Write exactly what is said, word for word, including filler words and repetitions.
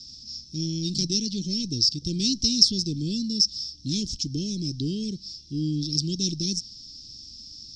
uh, em cadeira de rodas, que também tem as suas demandas, né? O futebol amador, os, as modalidades